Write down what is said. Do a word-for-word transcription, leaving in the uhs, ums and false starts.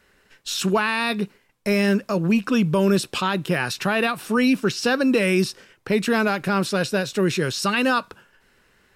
swag, and a weekly bonus podcast. Try it out free for seven days. Patreon.com slash that story show. Sign up